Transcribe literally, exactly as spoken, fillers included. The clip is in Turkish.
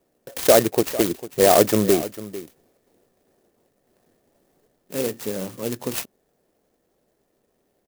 Ali Koç değil veya Acun değil. Acun değil. Evet ya, Ali Koç